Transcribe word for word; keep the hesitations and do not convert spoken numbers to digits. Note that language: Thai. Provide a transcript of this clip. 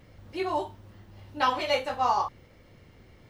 พี่บุ๊กน้องมีอะไรจะบอก